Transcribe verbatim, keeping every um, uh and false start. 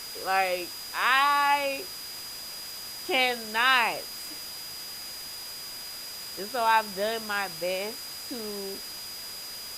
Like, I cannot. And so I've done my best to